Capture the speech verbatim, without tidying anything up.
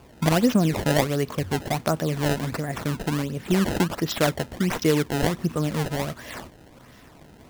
But I just wanted to say that really quickly because I thought that was very interesting to me. If he seeks to strike a peace deal with the white people in Israel,